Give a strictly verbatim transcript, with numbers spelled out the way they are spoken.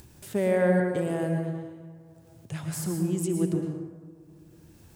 fair, and that was so easy with the